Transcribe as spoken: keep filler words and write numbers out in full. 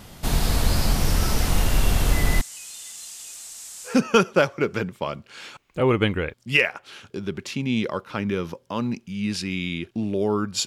That would have been fun. That would have been great. Yeah. The Bettini are kind of uneasy lords